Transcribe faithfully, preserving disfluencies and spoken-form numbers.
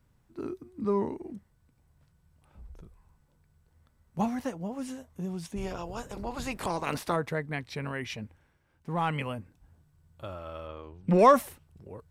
the the. What were they? What was it? It was the uh, what? What was he called on Star Trek Next Generation? The Romulan. Uh, Worf. Worf.